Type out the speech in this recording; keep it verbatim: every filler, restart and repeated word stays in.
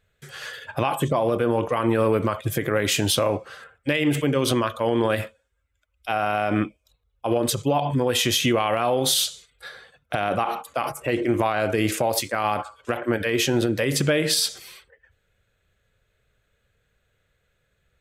I've actually got a little bit more granular with my configuration. So names, Windows and Mac only. Um, I want to block malicious U R Ls. Uh, that, that's taken via the FortiGuard recommendations and database.